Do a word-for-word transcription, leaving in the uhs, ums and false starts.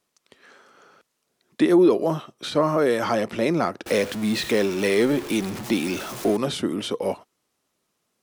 Derudover så øh, har jeg planlagt, at vi skal lave en del undersøgelser og